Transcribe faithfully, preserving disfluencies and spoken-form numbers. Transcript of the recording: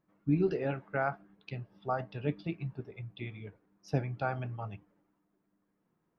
Wheeled aircraft can fly directly into the interior, saving time and money.